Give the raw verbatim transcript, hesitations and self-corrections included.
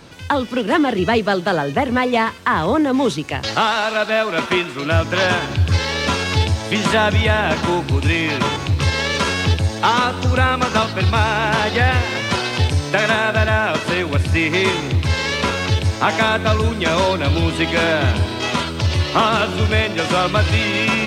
El programa Revival de l'Albert Malla a Ona Música. Ara a veure fins un altre, fins aviat cocodril. Al programa d'Albert Malla t'agradarà el seu estil. A Catalunya Ona Música, els diumenges al matí.